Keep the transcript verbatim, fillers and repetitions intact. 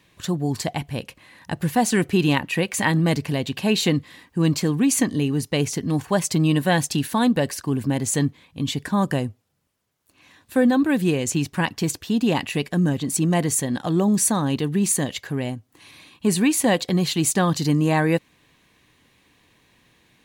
To Walter Epic, a professor of paediatrics and medical education who until recently was based at Northwestern University Feinberg School of Medicine in Chicago. For a number of years he's practiced paediatric emergency medicine alongside a research career. His research initially started in the area